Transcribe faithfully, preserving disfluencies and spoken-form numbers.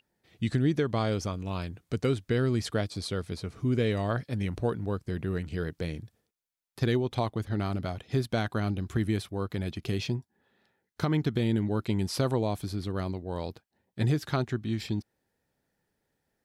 You can read their bios online, but those barely scratch the surface of who they are and the important work they're doing here at Bain. Today we'll talk with Hernan about his background and previous work in education, coming to Bain and working in several offices around the world, and his contributions.